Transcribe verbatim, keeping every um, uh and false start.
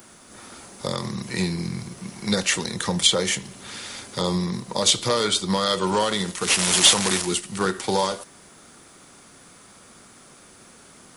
um, in naturally in conversation. Um, I suppose that my overriding impression was of somebody who was very polite.